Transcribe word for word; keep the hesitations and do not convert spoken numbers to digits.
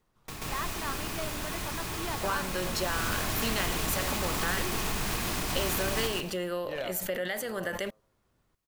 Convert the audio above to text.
Cuando ya finaliza como tal, es donde yo digo, espero la segunda temporada.